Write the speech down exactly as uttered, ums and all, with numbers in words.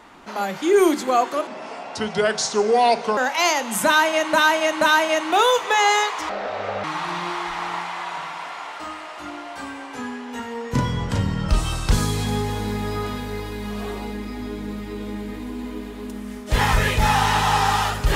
A huge welcome to Dexter Walker and Zion, Zion, Zion Movement.